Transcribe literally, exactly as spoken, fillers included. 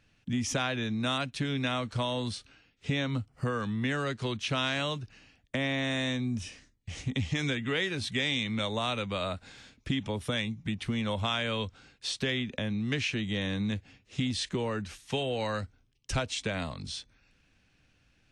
decided not to, now calls him her miracle child. And in the greatest game, a lot of uh, people think, between Ohio State and Michigan, he scored four touchdowns.